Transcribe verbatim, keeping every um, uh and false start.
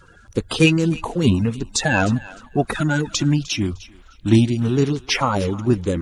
The king and queen of the town will come out to meet you, leading a little child with them.